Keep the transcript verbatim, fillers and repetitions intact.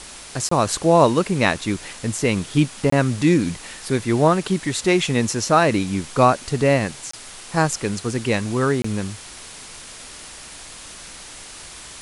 I saw a squaw looking at you and saying, "Heap damn dude, so if you want to keep your station in society, you've got to dance." Haskins was again worrying them.